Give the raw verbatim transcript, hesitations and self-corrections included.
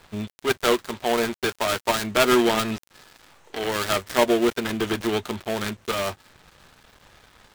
without components. If I find better ones or have trouble with an individual component, uh,